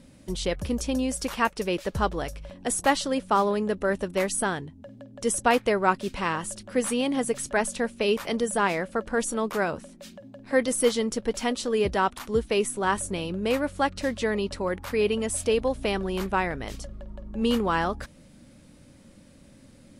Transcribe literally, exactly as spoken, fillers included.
relationship continues to captivate the public, especially following the birth of their son. Despite their rocky past, Chrisean has expressed her faith and desire for personal growth. Her decision to potentially adopt Blueface's last name may reflect her journey toward creating a stable family environment. Meanwhile,